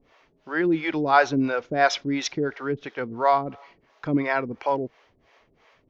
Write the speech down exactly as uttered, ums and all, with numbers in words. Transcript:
really utilizing the fast freeze characteristic of the rod coming out of the puddle.